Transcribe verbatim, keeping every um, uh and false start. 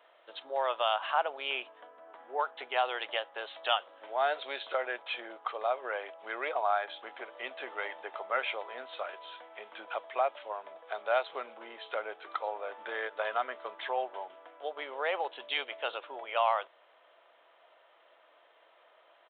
It's more of a, how do we work together to get this done? Once we started to collaborate, we realized we could integrate the commercial insights into a platform, and that's when we started to call it the Dynamic Control Room. What we were able to do because of who we are,